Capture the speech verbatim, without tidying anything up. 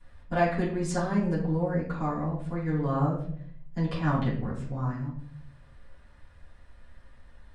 But I could resign the glory, Carl, for your love and count it worthwhile.